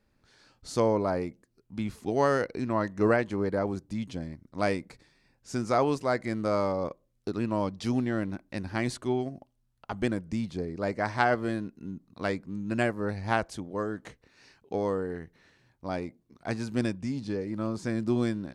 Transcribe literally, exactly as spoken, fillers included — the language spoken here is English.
So like before, you know, I graduated, I was DJing. Like since I was like in the, you know, junior in, in high school, I've been a D J. Like I haven't like never had to work or like I just been a D J, you know what I'm saying? Doing